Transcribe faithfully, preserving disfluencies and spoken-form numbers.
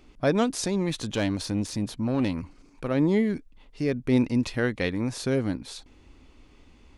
I had not seen Mister Jameson since morning, but I knew he had been interrogating the servants.